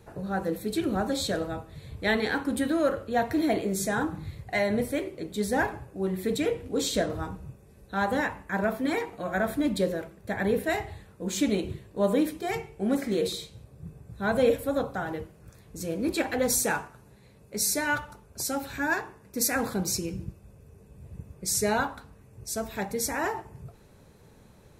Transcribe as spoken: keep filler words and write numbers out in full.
وهذا الفجل وهذا الشلغم. يعني اكو جذور ياكلها الانسان مثل الجزر والفجل والشلغم. هذا عرفنا وعرفنا الجذر تعريفه وشنو وظيفته ومثل ايش. هذا يحفظ الطالب. زين نجي على الساق. الساق صفحة تسعة وخمسين. الساق صفحة تسعة